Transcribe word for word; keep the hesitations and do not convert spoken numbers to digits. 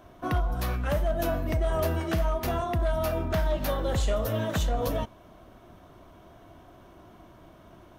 Ainda bem me dá um mineral, não, não, dá igual da chão, é a chão, é.